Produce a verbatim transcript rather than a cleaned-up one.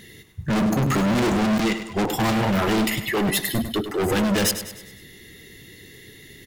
Le couple Mulroney reprend alors la réécriture du script pour validation.